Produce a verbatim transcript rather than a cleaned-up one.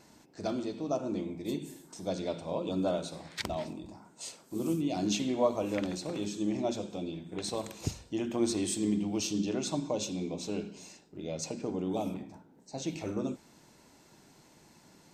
그 다음 이제 또 다른 내용들이 두 가지가 더 연달아서 나옵니다. 오늘은 이 안식일과 관련해서 예수님이 행하셨던 일, 그래서 이를 통해서 예수님이 누구신지를 선포하시는 것을 우리가 살펴보려고 합니다. 사실 결론은